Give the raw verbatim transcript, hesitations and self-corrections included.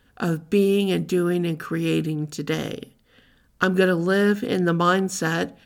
of being and doing and creating today. I'm going to live in the mindset